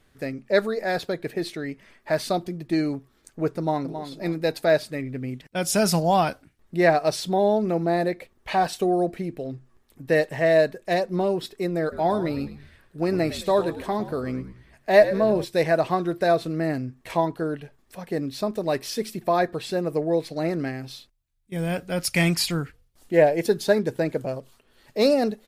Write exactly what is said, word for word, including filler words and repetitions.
thing. Every aspect of history has something to do with the Mongols, and that's fascinating to me. That says a lot. Yeah, a small, nomadic, pastoral people that had, at most, in their army, when they started conquering, at most, they had one hundred thousand men, conquered fucking something like sixty-five percent of the world's landmass. Yeah, that that's gangster. Yeah, it's insane to think about. And